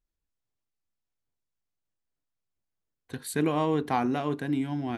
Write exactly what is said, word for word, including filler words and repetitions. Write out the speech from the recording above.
تغسله اه وتعلقه تاني يوم